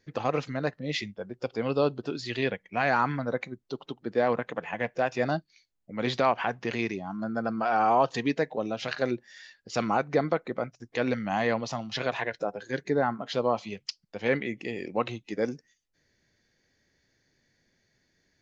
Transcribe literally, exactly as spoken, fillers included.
تحرف مالك ماشي، انت اللي انت بتعمله دوت بتؤذي غيرك. لا يا عم، انا راكب التوك توك بتاعي وراكب الحاجه بتاعتي انا، وماليش دعوه بحد غيري. يا عم انا لما اقعد في بيتك ولا اشغل سماعات جنبك يبقى انت تتكلم معايا، ومثلا مشغل حاجه بتاعتك، غير كده يا عم مالكش دعوه فيها. انت فاهم ايه إيه وجه الجدال؟